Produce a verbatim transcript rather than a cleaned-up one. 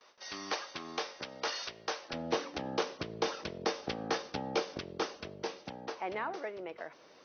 And now we're ready to make our